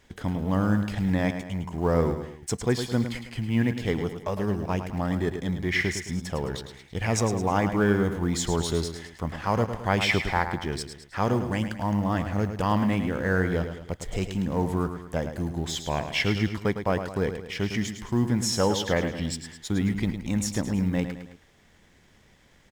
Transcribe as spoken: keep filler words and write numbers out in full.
come learn, connect, and grow. It's a place for them to communicate with other like-minded, ambitious detailers. It has a library of resources from how to price your packages, how to rank online, how to dominate your area by taking over that Google spot. It shows you click by click. It shows you proven sales strategies so that you can instantly make